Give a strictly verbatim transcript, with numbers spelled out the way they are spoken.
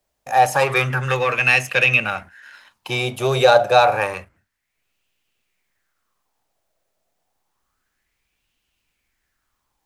ऐसा इवेंट हम लोग ऑर्गेनाइज करेंगे ना कि जो यादगार रहे।